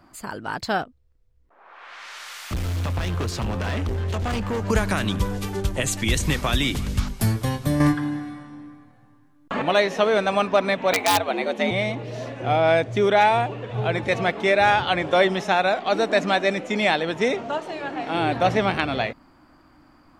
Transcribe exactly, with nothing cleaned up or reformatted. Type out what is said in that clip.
सालबाट। तपाईको समुदाय, तपाईको कुराकानी, एसपीएस नेपाली। मलाई सबैभन्दा मनपर्ने परिकार भनेको चाहिँ चिउरा अनि त्यसमा केरा अनि दही मिसाएर अझ त्यसमा चाहिँ चिनी हालेपछि दसैँमा खानलाई।